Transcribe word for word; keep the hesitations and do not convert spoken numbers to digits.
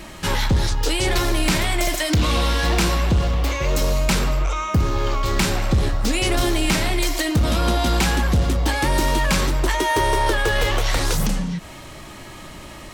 We don't need anything more. We don't need anything more. Oh, oh.